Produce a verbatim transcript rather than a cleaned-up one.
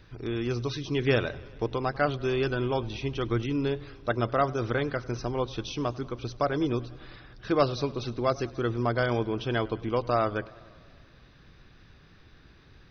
jest dosyć niewiele, bo to na każdy jeden lot dziesięciogodzinny tak naprawdę w rękach ten samolot się trzyma tylko przez parę minut, chyba że są to sytuacje, które wymagają odłączenia autopilota, jak